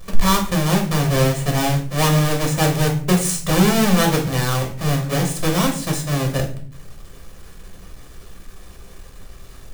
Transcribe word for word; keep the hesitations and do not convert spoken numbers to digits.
The path that I have is that I want to have a subject this stone love it now and rest with us just a little bit.